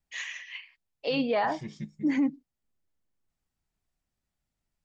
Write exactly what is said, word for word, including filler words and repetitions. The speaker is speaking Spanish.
Y ya,